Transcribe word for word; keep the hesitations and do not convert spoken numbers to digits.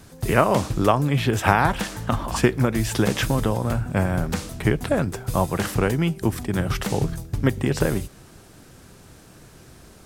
Ja, lang ist es her, seit wir uns das letzte Mal hier ähm, gehört haben. Aber ich freue mich auf die nächste Folge mit dir, Sevi.